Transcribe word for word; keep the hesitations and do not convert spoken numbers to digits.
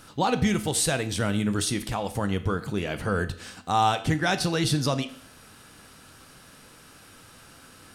A lot of beautiful settings around University of California, Berkeley, I've heard. Uh, congratulations on the